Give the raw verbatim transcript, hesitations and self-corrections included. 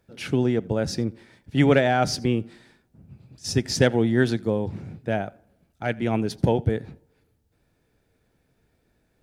Truly a blessing. If you would have asked me six, several years ago that I'd be on this pulpit,